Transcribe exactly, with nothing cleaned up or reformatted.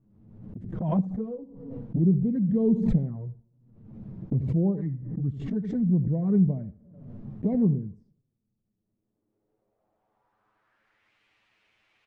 Costco would have been a ghost town before restrictions were brought in by governments.